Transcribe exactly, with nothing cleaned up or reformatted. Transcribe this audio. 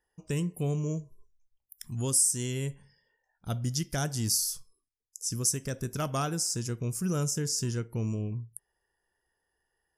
tem como você abdicar disso. Se você quer ter trabalhos, seja como freelancer, seja como